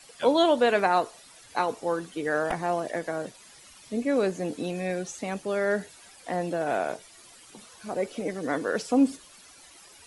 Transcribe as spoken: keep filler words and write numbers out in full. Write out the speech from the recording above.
yep. a little bit of out, outboard gear. I had like a, I think it was an Emu sampler and uh, God, I can't even remember some